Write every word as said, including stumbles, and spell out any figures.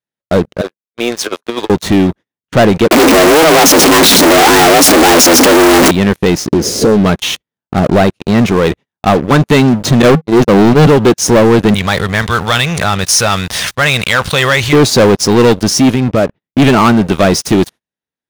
a, a means of Google to try to get the interface is so much uh, like Android. Uh, one thing to note, it is a little bit slower than you might remember it running. Um, it's um, running in AirPlay right here, so it's a little deceiving, but even on the device too, it's